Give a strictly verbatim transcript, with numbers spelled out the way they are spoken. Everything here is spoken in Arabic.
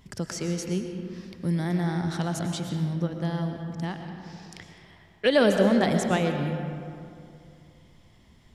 تيك توك seriously وإنه أنا خلاص أمشي في الموضوع ده وبتاع. علا was the one that inspired me.